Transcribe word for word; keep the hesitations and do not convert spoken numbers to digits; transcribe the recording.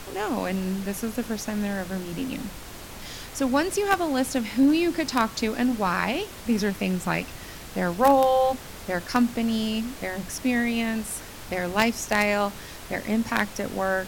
No, and this is the first time they're ever meeting you. So once you have a list of who you could talk to and why, these are things like their role, their company, their experience, their lifestyle, their impact at work,